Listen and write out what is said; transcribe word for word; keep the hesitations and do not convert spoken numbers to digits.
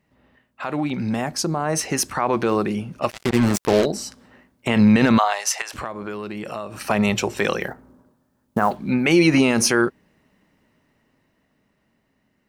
How do we maximize his probability of hitting his goals and minimize his probability of financial failure? Now, maybe the answer